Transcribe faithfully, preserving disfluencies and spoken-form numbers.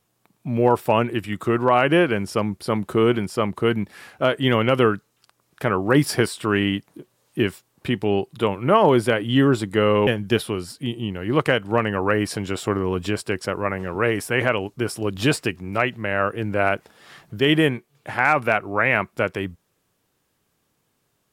more fun if you could ride it, and some some could and some couldn't. Uh, you know, another kind of race history, if people don't know, is that years ago, and this was, you know, you look at running a race and just sort of the logistics at running a race, they had a, this logistic nightmare in that they didn't have that ramp that they